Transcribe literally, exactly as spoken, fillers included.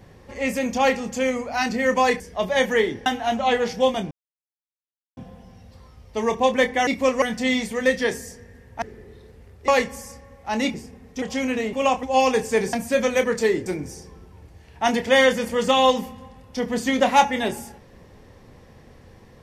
is entitled to and hereby of every man and Irish woman. The Republic guarantees religious rights and equal opportunity equal up to all its citizens and civil liberties, and declares its resolve to pursue the happiness